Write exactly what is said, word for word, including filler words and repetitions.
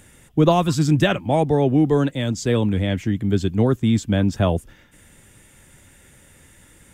With offices in Dedham, Marlboro, Woburn, and Salem, New Hampshire, you can visit Northeast Men's Health.